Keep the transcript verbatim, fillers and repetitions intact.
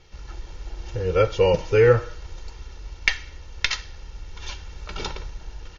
Okay, that's off there.